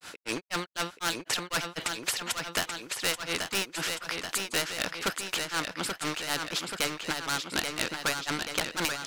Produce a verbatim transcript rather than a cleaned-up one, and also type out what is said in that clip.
Gamla